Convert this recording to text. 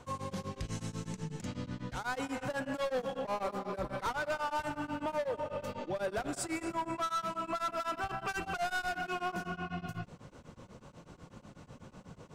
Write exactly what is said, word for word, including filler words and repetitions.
Kahit ano pang nakaraan mo, walang sino mang makakapagbago.